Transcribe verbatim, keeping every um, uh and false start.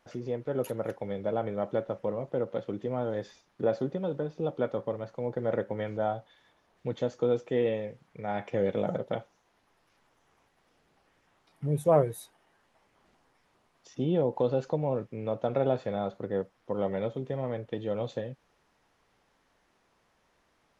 casi siempre lo que me recomienda la misma plataforma, pero pues última vez, las últimas veces la plataforma es como que me recomienda muchas cosas que nada que ver, la verdad. Muy suaves. Sí, o cosas como no tan relacionadas, porque por lo menos últimamente yo no sé,